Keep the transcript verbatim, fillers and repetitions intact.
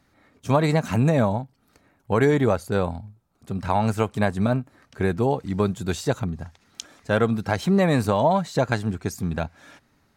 주말이 그냥 갔네요. 월요일이 왔어요. 좀 당황스럽긴 하지만 그래도 이번 주도 시작합니다. 자, 여러분들 다 힘내면서 시작하시면 좋겠습니다.